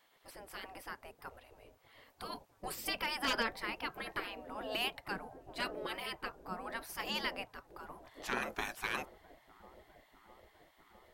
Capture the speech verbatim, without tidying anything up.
उस इंसान के साथ एक कमरे में, तो उससे कहीं ज्यादा अच्छा है कि अपना टाइम लो, लेट करो, जब मन है तब करो, जब सही लगे तब करो। जान पहचान